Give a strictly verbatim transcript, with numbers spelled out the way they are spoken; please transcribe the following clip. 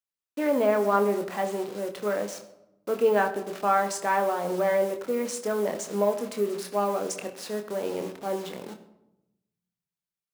Here and there wandered a peasant or a tourist, looking up at the far skyline where in the clear stillness a multitude of swallows kept circling and plunging.